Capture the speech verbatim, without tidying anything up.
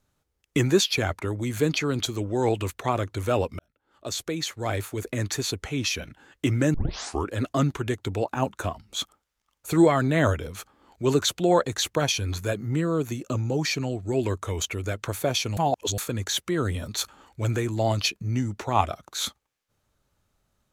In this chapter, we venture into the world of product development, a space rife with anticipation, immense effort, and unpredictable outcomes. Through our narrative, we'll explore expressions that mirror the emotional roller coaster that professionals often experience when they launch new products.